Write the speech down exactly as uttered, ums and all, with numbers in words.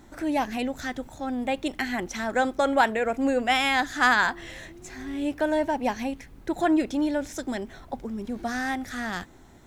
คืออยากให้ลูกค้าทุกคนได้กินอาหารเช้าเริ่มต้นวันด้วยรสมือแม่ค่ะใช่ก็เลยแบบอยากให้ทุกคนอยู่ที่นี่แล้วรู้สึกเหมือนอบอุ่นเหมือนอยู่บ้านค่ะ